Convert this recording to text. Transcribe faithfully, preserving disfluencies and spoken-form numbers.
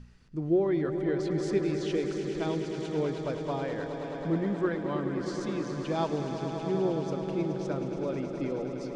The warrior fierce whose cities shakes and towns destroys by fire, maneuvering armies seized in javelins and funerals of kings on bloody fields.